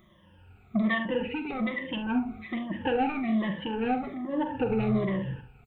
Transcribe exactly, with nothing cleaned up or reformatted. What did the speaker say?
Durante el siglo décimo se instalaron en la ciudad nuevos pobladores.